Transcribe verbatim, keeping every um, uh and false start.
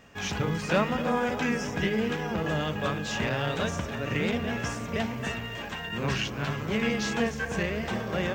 Что со мной ты сделала? Помчалось время вспять. Нужна мне вечность целая,